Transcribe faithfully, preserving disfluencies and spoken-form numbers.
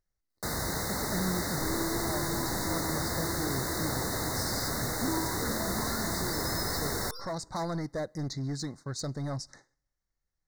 Cross-pollinate that into using it for something else.